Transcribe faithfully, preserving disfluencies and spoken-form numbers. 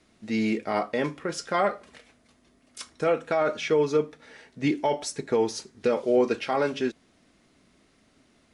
the uh, Empress card. Third card shows up the obstacles the, or the challenges